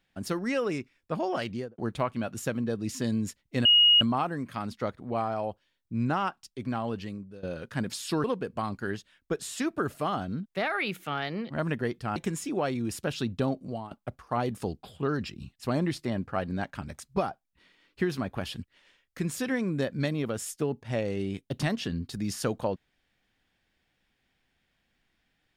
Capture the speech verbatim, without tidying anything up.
And so really, the whole idea that we're talking about the seven deadly sins in a, a modern construct, while not acknowledging the kind of sort of a little bit bonkers, but super fun. Very fun. We're having a great time. I can see why you especially don't want a prideful clergy. So I understand pride in that context. But here's my question. Considering that many of us still pay attention to these so-called